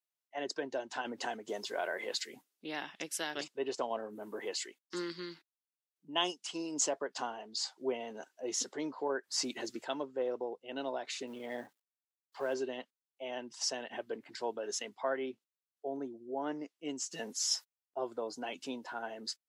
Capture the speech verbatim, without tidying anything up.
And it's been done time and time again throughout our history. Yeah, exactly. They just don't want to remember history. Mm-hmm. nineteen separate times when a Supreme Court seat has become available in an election year, president and Senate have been controlled by the same party. Only one instance of those nineteen times